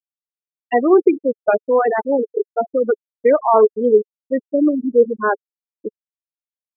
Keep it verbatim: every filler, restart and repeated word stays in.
everyone thinks they're special, and everyone is special, but there are really, there's so many people who have